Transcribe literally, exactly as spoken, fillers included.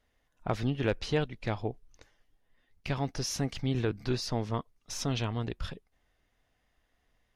Avenue de la Pierre du Carreau, quarante-cinq mille deux cent vingt Saint-Germain-des-Prés